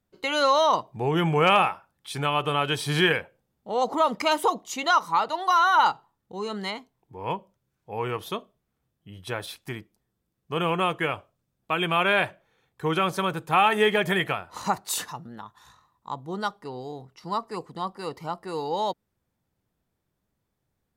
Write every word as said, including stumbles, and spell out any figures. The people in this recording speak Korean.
때려요. 뭐긴 뭐야? 지나가던 아저씨지? 어, 그럼 계속 지나가던가. 어이없네. 뭐? 어이없어? 이 자식들이. 너네 어느 학교야? 빨리 말해. 교장쌤한테 다 얘기할 테니까. 하, 참나. 아, 뭔 학교? 중학교, 고등학교, 대학교.